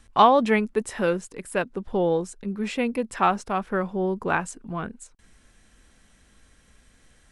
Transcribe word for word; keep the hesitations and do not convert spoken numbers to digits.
All drank the toast except the Poles, and Grushenka tossed off her whole glass at once.